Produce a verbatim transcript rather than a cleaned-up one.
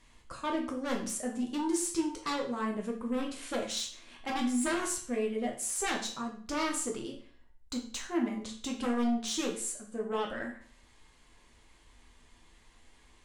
caught a glimpse of the indistinct outline of a great fish, and, exasperated at such audacity, determined to go in chase of the robber.